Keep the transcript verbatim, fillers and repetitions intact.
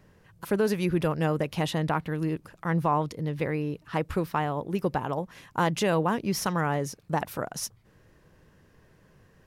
For those of you who don't know that Kesha and Doctor Luke are involved in a very high-profile legal battle, uh, Joe, why don't you summarize that for us?